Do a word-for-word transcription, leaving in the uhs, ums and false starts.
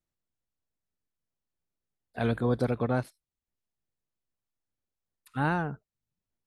A lo que vos te recordás. Ah,